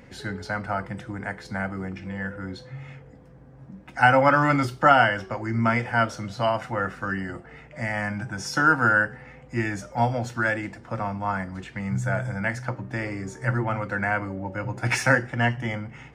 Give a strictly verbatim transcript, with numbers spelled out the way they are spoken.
Soon, because I'm talking to an ex-Naboo engineer who's, I don't want to ruin the surprise, but we might have some software for you. And the server is almost ready to put online, which means that in the next couple of days, everyone with their Naboo will be able to start connecting